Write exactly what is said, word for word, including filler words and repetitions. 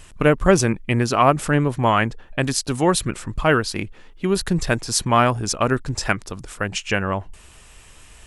But at present, in his odd frame of mind and its divorcement from piracy, he was content to smile his utter contempt of the French general.